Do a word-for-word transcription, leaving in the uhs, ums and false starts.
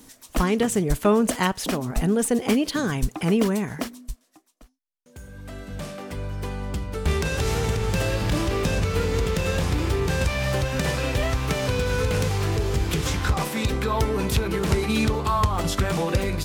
Find us in your phone's app store and listen anytime, anywhere. Get your coffee going, turn your radio on, scrambled eggs.